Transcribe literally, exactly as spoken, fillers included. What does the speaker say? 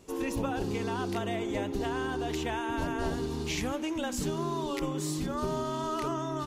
Trist perquè la parella t'ha deixat, jo tinc la solució.